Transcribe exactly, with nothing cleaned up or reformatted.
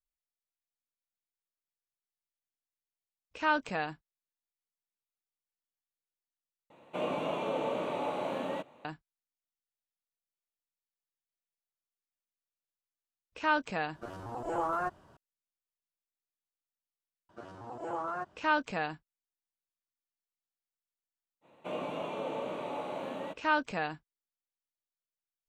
Calca. Calca. Calca. Calca.